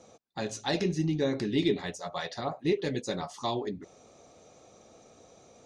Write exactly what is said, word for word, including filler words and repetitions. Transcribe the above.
Als eigensinniger Gelegenheitsarbeiter lebt er mit seiner Frau in München.